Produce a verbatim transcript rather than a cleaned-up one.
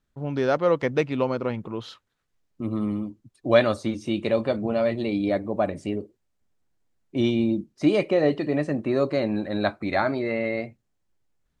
profundidad, pero que es de kilómetros incluso. Ujú. Bueno, sí, sí, creo que alguna vez leí algo parecido. Y sí, es que de hecho tiene sentido que en, en las pirámides.